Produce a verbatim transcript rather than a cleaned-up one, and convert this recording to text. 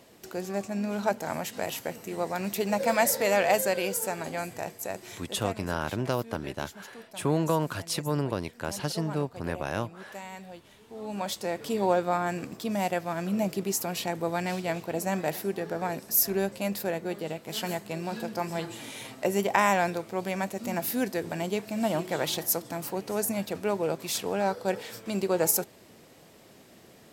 Közvetlenül hatalmas perspektíva van, úgyhogy nekem ez például ez a része nagyon tetszett. 무척이나 아름다웠답니다. 좋은 건 같이 보는 거니까 사진도 보내봐요. Hú, most ki hol van, ki merre van, mindenki biztonságban van-e, ugye amikor az ember fürdőben van szülőként, főleg ötgyerekes anyaként mondhatom, hogy ez egy állandó probléma, tehát én a fürdőkben egyébként nagyon keveset szoktam fotózni, hogyha blogolok is róla, akkor mindig oda szoktam